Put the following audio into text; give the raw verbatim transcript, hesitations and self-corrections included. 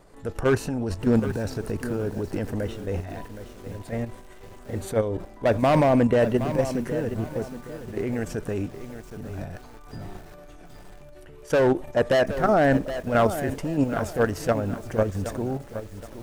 the person was doing the best that they could with the information they had. You know what I'm saying? And so, like my mom and dad did the best they could with the ignorance that they, you know, had. So at that time, when I was fifteen, I started selling drugs in school.